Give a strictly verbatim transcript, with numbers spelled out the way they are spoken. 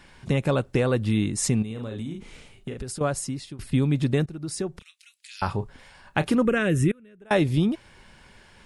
Tem aquela tela de cinema ali e a pessoa assiste o filme de dentro do seu próprio carro. Aqui no Brasil, né, drive-in